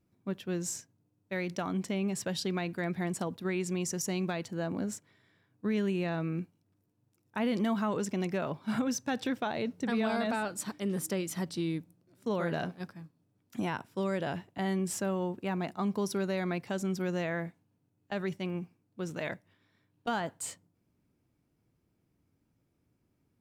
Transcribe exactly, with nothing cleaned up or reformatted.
which was very daunting, especially my grandparents helped raise me. So saying bye to them was really, um, I didn't know how it was going to go. I was petrified, to and be honest. And whereabouts in the States had you? Florida. Okay. Yeah, Florida. And so, yeah, my uncles were there, my cousins were there, everything was there. But